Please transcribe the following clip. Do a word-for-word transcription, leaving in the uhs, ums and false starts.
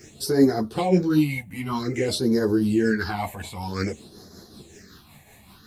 This thing, I'm probably, you know, I'm guessing every year and a half or so on it.